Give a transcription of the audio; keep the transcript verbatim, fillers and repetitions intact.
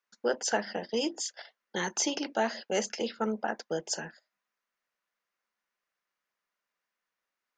Wurzacher Ritz nahe Ziegelbach westlich von Bad Wurzach.